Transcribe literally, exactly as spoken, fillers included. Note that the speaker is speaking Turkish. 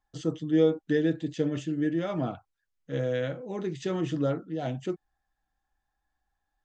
satılıyor, devlet de çamaşır veriyor ama, eee, oradaki çamaşırlar yani çok